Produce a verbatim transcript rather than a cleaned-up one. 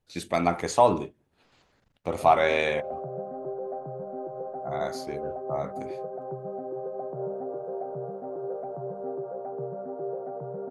si spende anche soldi per fare... Eh sì, infatti.